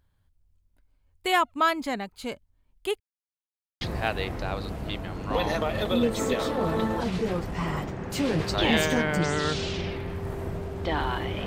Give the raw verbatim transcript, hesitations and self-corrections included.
તે અપમાનજનક છે કે had it, I wasn't keeping him wrong. When have I ever let you down? A build pad. Turret constructed. Die.